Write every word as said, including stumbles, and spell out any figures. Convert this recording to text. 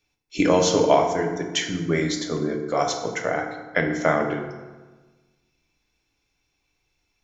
He also authored the Two Ways to Live gospel tract and founded